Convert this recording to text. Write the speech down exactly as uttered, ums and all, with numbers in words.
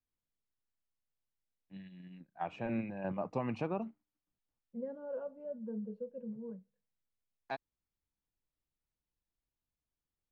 مم، عشان مقطوع من شجرة. يا نهار ابيض، ده انت شاطر موت.